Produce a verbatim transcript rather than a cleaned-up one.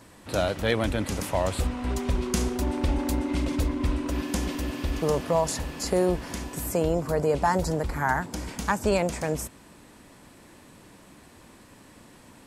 Uh, they went into the forest. We were brought to the scene where they abandoned the car. At the entrance,